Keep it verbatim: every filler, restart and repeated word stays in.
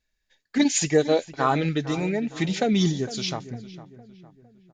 günstigere Rahmenbedingungen für die Familie zu schaffen.